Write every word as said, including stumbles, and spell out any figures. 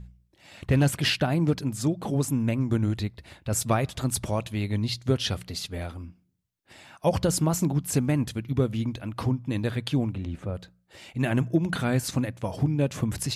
Denn das Gestein wird in so großen Mengen benötigt, dass weite Transportwege nicht wirtschaftlich wären. Auch das Massengut Zement wird überwiegend an Kunden in der Region geliefert, in einem Umkreis von etwa hundertfünfzig